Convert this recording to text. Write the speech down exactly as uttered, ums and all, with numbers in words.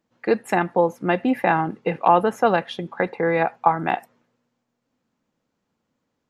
Good samples might be found if all the selection criteria are met.